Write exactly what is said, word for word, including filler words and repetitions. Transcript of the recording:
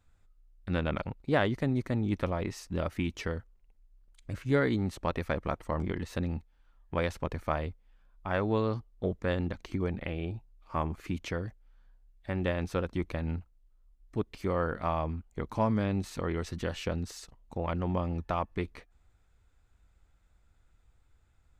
ano na lang. Yeah, you can you can utilize the feature. If you're in Spotify platform, you're listening via Spotify, I will open the Q and A um feature, and then so that you can put your um your comments or your suggestions kung ano mang topic